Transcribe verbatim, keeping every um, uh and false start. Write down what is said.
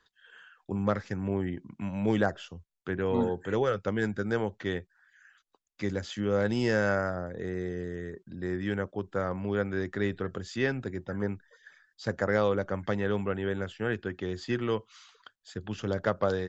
un margen muy, muy laxo. Pero, mm. pero bueno, también entendemos que, que la ciudadanía eh, le dio una cuota muy grande de crédito al presidente, que también se ha cargado la campaña al hombro a nivel nacional, esto hay que decirlo. Se puso la capa de,